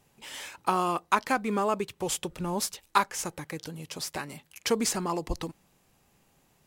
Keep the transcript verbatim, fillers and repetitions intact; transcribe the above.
Uh, aká by mala byť postupnosť, ak sa takéto niečo stane? Čo by sa malo potom